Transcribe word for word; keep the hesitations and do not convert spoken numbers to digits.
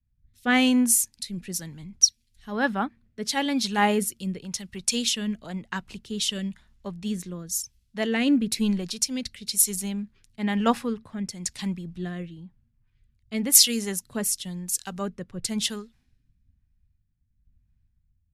fines to imprisonment. However, the challenge lies in the interpretation and application of these laws. The line between legitimate criticism and unlawful content can be blurry, and this raises questions about the potential